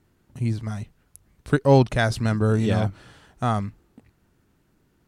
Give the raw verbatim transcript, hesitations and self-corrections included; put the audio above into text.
he's my pre- old cast member, you yeah. know. Um,